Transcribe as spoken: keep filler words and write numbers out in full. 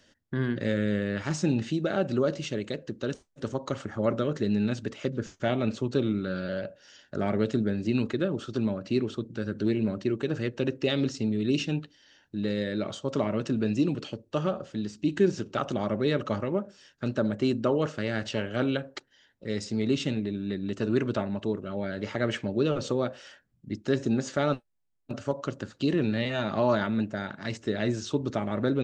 امم. آه، حاسس ان في بقى دلوقتي شركات ابتدت تفكر في الحوار دوت، لان الناس بتحب فعلا صوت ال- آه، العربيات البنزين وكده، وصوت المواتير وصوت تدوير المواتير وكده. فهي ابتدت تعمل سيميوليشن لاصوات العربيات البنزين، وبتحطها في السبيكرز بتاعت العربيه الكهرباء. فانت لما تيجي تدور فهي هتشغل لك سيميوليشن للتدوير بتاع الموتور. هو دي حاجه مش موجوده، بس هو ابتدت الناس فعلا تفكر تفكير ان هي اه يا عم انت عايز ت- عايز الصوت بتاع العربيه